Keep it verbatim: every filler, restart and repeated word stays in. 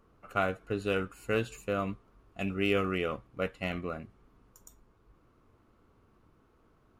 Archive preserved first film and Rio Rio by Tamblyn.